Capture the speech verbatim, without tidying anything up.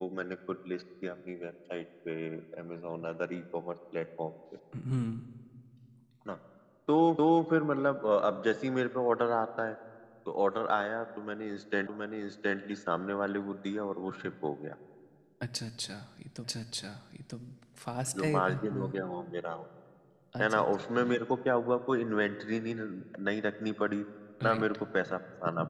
वो मैंने खुद लिस्ट किया अपनी वेबसाइट पे, अमेज़न, अदर ई-कॉमर्स प्लेटफ़ॉर्म पे, हुँ। ना। तो तो फिर मतलब अ, अब जैसे ही मेरे पे ऑर्डर आता है, तो ऑर्डर आया तो मैंने इंस्टेंट मैंने इंस्टेंटली सामने वाले को दिया और वो शिप हो गया। अच्छा अच्छा ये तो अच्छा अच्छा ये तो फास्ट जो है ये तो। मार्जिन हो हाँ। गया वो मेरा हो, है ना। अच्छा अच्छा। उसमें मेरे को क्या हुआ, कोई इन्वेंटरी नहीं नहीं रखनी पड़ी, ना मेरे राइट। को पैसा फँसाना